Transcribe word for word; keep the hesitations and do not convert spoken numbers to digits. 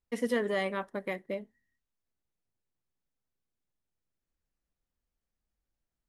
कैसे चल जाएगा आपका कैफे?